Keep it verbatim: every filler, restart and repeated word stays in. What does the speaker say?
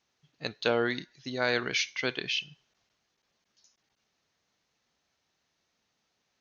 and Derry the Irish tradition.